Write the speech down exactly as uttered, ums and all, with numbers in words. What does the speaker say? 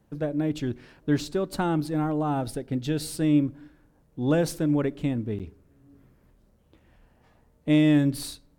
of that nature, there's still times in our lives that can just seem less than what it can be. And